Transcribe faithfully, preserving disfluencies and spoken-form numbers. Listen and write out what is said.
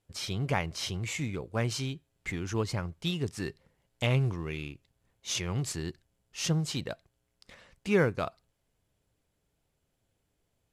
情感情绪有关系，比如说像第一个字 angry 形容词，生气的。第二个